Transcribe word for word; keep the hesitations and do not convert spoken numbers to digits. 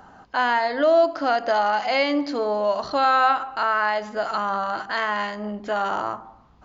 I looked into her eyes uh, and uh,